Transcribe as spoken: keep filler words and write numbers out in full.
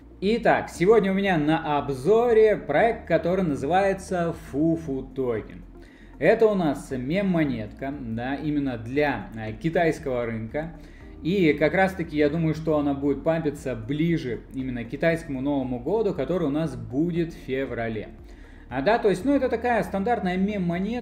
Итак, сегодня у меня на обзоре проект, который называется Fufu Token. Это у нас мем-монетка, да, именно для китайского рынка. И как раз таки я думаю, что она будет пампиться ближе именно к китайскому Новому году, который у нас будет в феврале. А да, то есть, ну это такая стандартная мем-монетка.